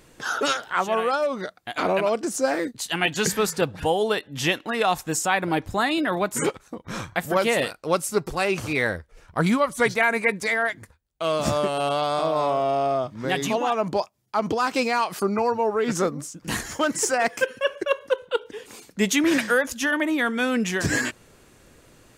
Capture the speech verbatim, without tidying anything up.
I'm Should a rogue. I, I don't know I, what to say. Am I just supposed to bowl it gently off the side of my plane, or what's? I forget. What's, what's the play here? Are you upside down again, Derek? Uh, uh now, do you hold want... on, I'm, bl I'm blacking out for normal reasons. One sec. Did you mean Earth Germany or Moon Germany?